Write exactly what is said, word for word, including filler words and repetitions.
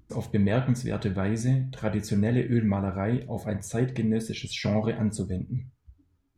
auf bemerkenswerte Weise traditionelle Ölmalerei auf ein zeitgenössisches Genre anzuwenden.